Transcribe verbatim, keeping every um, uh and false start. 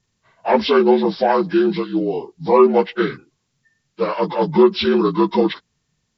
I'm saying those are five games that you were very much in. That a, a good team and a good coach